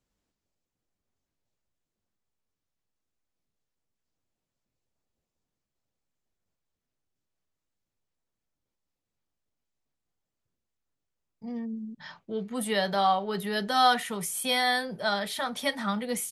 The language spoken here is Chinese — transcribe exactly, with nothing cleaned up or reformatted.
嗯，我不觉得，我觉得首先，呃，上天堂这个